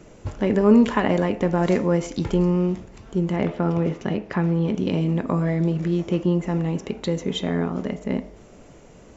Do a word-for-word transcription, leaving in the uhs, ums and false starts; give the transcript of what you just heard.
Like the only part I liked about it was eating Din Tai Fung with like Kang-Ming at the end, or maybe taking some nice pictures with Cheryl. That's it.